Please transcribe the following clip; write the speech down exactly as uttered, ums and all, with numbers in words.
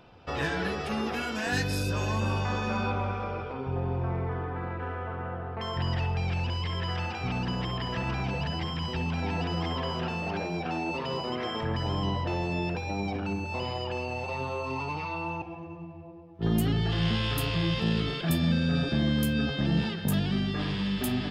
Down into the next song.